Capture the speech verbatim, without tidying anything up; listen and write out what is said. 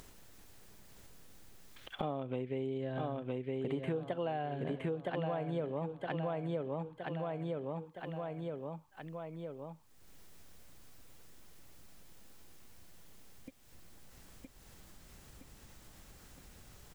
Ờ vậy vì ờ vậy vì đi thương chắc là đi thương chắc là ngoài nhiều đúng không? Ăn ngoài nhiều đúng không? Ăn ngoài nhiều đúng không? Ăn ngoài nhiều đúng không? Ăn ngoài nhiều đúng không?